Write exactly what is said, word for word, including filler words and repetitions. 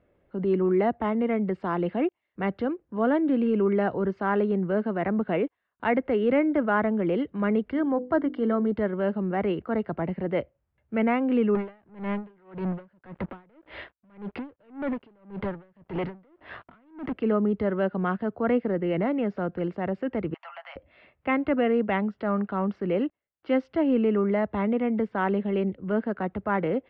இதில் உள்ள பன்னிரண்டு சாலைகள் மற்றும் வொலண்டிலியில் உள்ள ஒரு சாலையின் வேக வரம்புகள் அடுத்த இரண்டு வாரங்களில் மணிக்கு முப்பது கிலோமீட்டர் வேகம் வரை குறைக்கப்படுகிறது. மெனாங்கிலில் உள்ள மெனாங்கில் ரோடின் வேக கட்டுப்பாடு மணிக்கு எண்பது கிலோமீட்டர் வேகத்திலிருந்து ஐம்பது கிலோமீட்டர் வேகமாக குறைகிறது என நியூ சவுத் வேல்ஸ் அரசு தெரிவித்துள்ளது. கேன்டர்பரி பேங்க்ஸ்டவுன் கவுன்சிலில் செஸ்டர் ஹில்லில் உள்ள பன்னிரண்டு சாலைகளின் வேக கட்டுப்பாடு